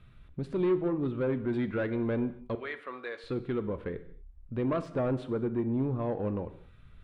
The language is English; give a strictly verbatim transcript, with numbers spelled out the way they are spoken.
Mister Leopold was very busy dragging men away from their circular buffet. They must dance whether they knew how or not.